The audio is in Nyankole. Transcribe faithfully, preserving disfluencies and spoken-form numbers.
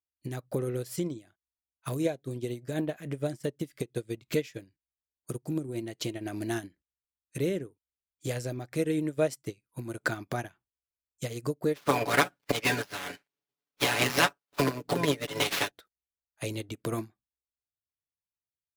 na Kololo Senior ahu yatungire Uganda Advanced Certificate of Education orukumi rwenda kyenda na munaana. Rero yaza Makerere University omuri Kampala yayiga okwetongora n'eby'emizaano yaheza omu nkumi ibiri n'eshatu aine diploma.